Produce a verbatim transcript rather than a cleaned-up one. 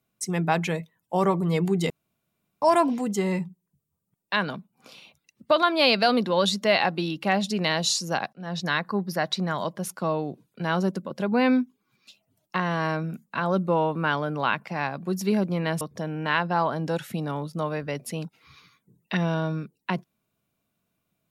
musíme bať, že o rok nebude. O rok bude. Áno. Podľa mňa je veľmi dôležité, aby každý náš, náš nákup začínal otázkou, naozaj to potrebujem? A, alebo ma len láka buď zvýhodnená ten nával endorfínov z novej veci. Um, a